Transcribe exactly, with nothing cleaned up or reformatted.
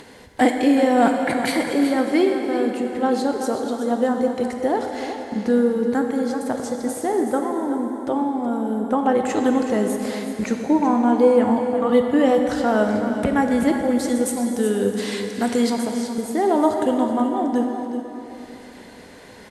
Et il euh, y avait euh, du plagiat, genre il y avait un détecteur de, d'intelligence artificielle dans, dans, euh, dans la lecture de nos thèses. Du coup, on, allait, on, on aurait pu être euh, pénalisé pour l'utilisation de l'intelligence artificielle, alors que normalement, de,